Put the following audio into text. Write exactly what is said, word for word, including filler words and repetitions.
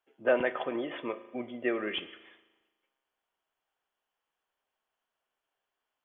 d'anachronisme ou d'idéologie.